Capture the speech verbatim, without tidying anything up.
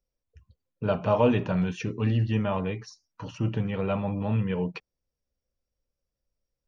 La parole est à Monsieur Olivier Marleix, pour soutenir l'amendement numéro quatre.